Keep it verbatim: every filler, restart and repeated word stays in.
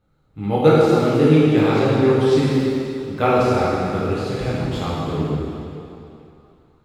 مۄغل سمنٛدری جہازن پیوٚو سِنٛدھ غلہٕ سارنہٕ خٲطرٕ سٮ۪ٹھاہ نۄقصان تُلُن۔